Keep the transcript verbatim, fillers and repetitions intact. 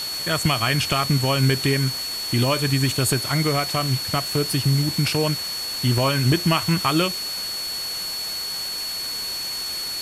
erstmal reinstarten wollen mit dem. Die Leute, die sich das jetzt angehört haben, knapp vierzig Minuten schon, die wollen mitmachen, alle.